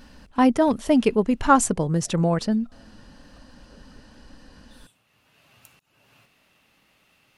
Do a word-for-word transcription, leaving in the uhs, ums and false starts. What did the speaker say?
I don't think it will be possible, Mister Morton.